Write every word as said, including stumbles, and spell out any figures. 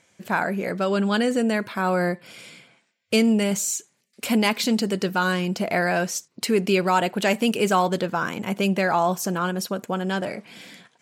power here, but when one is in their power, in this connection to the divine, to Eros, to the erotic, which I think is all the divine. I think they're all synonymous with one another.